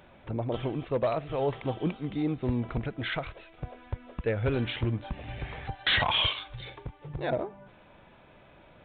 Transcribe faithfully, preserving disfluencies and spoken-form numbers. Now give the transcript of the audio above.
Dann machen wir von unserer Basis aus nach unten gehen, so einen kompletten Schacht. Der Höllenschlund. Schacht. Ja.